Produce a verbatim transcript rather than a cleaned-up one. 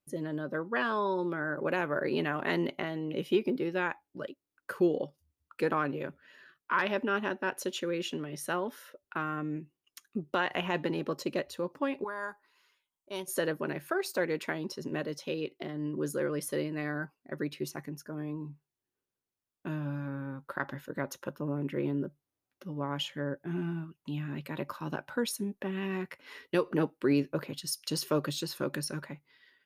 in another realm or whatever, you know, and and if you can do that, like, cool, good on you. I have not had that situation myself, um, but I had been able to get to a point where instead of when I first started trying to meditate and was literally sitting there every two seconds going, uh, crap, I forgot to put the laundry in the, the washer. Oh, yeah, I got to call that person back. Nope, nope, breathe. Okay, just just focus, just focus. Okay.